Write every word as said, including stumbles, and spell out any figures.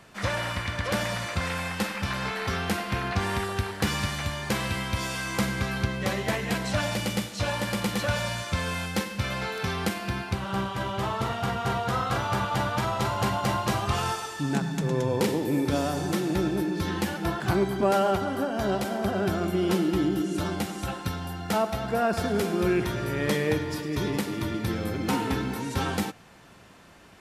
강바람이 앞가슴을 헤치면